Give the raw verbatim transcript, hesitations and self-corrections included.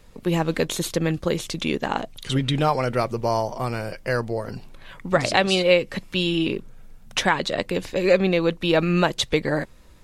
we have a good system in place to do that. Because we do not want to drop the ball on an airborne Right. disease. I mean, it could be tragic. If I mean, it would be a much bigger